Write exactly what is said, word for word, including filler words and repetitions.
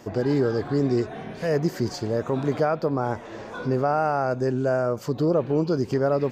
periodo e quindi è difficile, è complicato, ma ne va del futuro appunto di chi verrà dopo.